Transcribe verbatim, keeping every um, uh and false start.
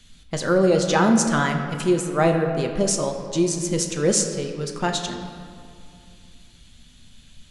As early as John's time, if he is the writer of the epistle, Jesus' historicity was questioned.